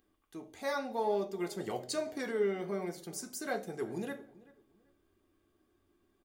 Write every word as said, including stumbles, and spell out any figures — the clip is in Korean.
또 패한 것도 그렇지만 역전패를 허용해서 좀 씁쓸할 텐데 오늘의